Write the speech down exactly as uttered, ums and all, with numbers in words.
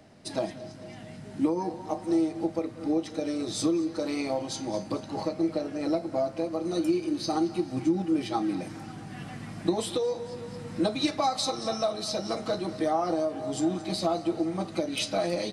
लोग अपने ऊपर बोझ करें, जुल्म करें और उस मोहब्बत को ख़त्म कर दें, अलग बात है, वरना ये इंसान के वजूद में शामिल है। दोस्तों, नबी पाक सल्लल्लाहु अलैहि वसल्लम का जो प्यार है और हुजूर के साथ जो उम्मत का रिश्ता है,